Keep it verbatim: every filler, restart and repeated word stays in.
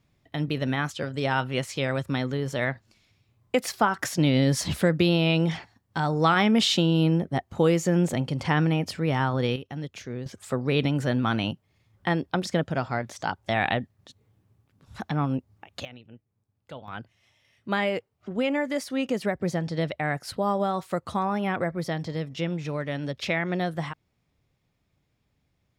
and be the master of the obvious here with my loser. It's Fox News for being a lie machine that poisons and contaminates reality and the truth for ratings and money. And I'm just going to put a hard stop there. I, I don't, I can't even go on. My winner this week is Representative Eric Swalwell for calling out Representative Jim Jordan, the chairman of the House.